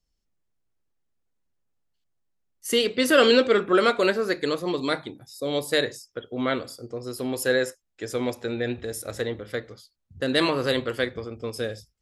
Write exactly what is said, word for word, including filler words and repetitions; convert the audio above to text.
Sí, pienso lo mismo, pero el problema con eso es de que no somos máquinas, somos seres per- humanos, entonces somos seres que somos tendentes a ser imperfectos, tendemos a ser imperfectos, entonces...